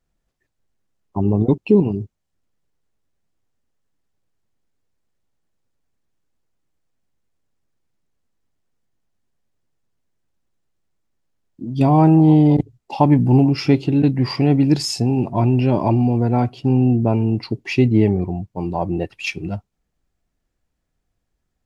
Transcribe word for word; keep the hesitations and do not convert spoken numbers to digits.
Anlamı yok ki onun. Yani tabii bunu bu şekilde düşünebilirsin. Anca amma ve lakin ben çok bir şey diyemiyorum bu konuda abi net biçimde.